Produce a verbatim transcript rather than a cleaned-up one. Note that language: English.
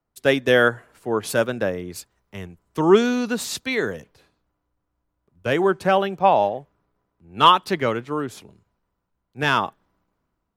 stayed there for seven days, and through the Spirit, they were telling Paul not to go to Jerusalem. Now,